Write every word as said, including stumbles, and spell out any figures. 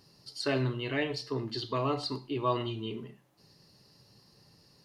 социальным неравенством, дисбалансом и волнениями.